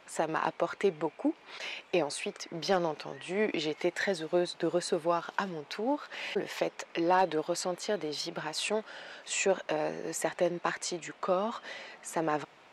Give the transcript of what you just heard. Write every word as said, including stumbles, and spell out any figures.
ça m'a apporté beaucoup. Et ensuite, bien entendu, j'étais très heureuse de recevoir à mon tour le fait là de ressentir des vibrations sur euh, certaines parties du corps. Ça m'a